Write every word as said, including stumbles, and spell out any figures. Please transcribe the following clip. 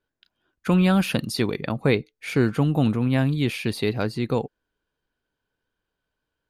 中央审计委员会是中共中央议事协调机构。